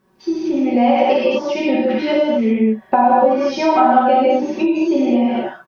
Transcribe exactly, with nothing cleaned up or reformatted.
Ciscellulaire est constitué de plusieurs cellules, par opposition à un organisme unicellulaire.